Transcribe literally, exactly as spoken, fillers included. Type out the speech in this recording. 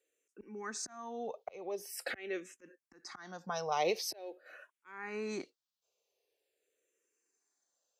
more so, it was kind of the, the time of my life. So I